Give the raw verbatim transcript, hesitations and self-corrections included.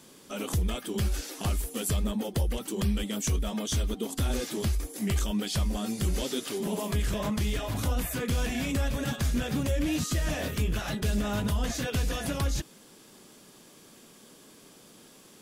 اره خونتون حرف بزنم با باباتون بگم شدم عاشق دخترتون میخوام بشم من دوبادتون بابا میخوام بیام خواستگاری نگونه نگونه میشه این قلب من عاشق تازه عاشق